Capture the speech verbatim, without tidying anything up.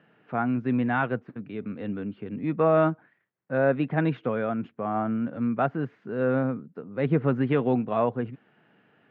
angefangen, Seminare zu geben in München über äh, wie kann ich Steuern sparen, ähm, was ist, äh, welche Versicherung brauche ich,